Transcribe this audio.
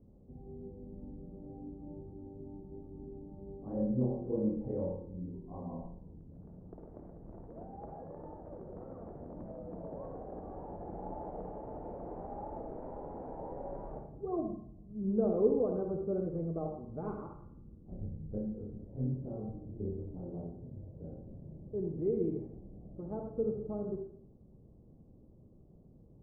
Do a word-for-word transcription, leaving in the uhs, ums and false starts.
I am not pointing chaos to you, Armand. Well, no, I never said anything about that. I have spent those ten thousand years of my life in this. Indeed. Perhaps it is time to